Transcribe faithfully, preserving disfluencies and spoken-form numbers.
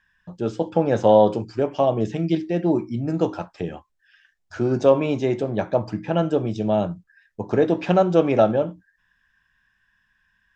소통에서 좀 불협화음이 생길 때도 있는 것 같아요. 그 점이 이제 좀 약간 불편한 점이지만 뭐 그래도 편한 점이라면